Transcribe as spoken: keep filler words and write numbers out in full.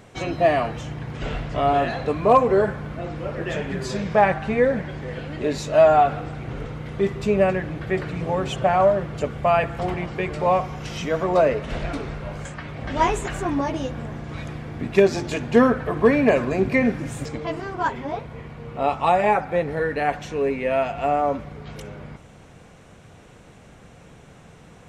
pounds. Uh, the motor, which you can see back here, is uh, fifteen fifty horsepower. It's a five forty big block Chevrolet. Why is it so muddy in here? Because it's a dirt arena, Lincoln. Have you ever got hurt? Uh, I have been hurt, actually. Uh, um,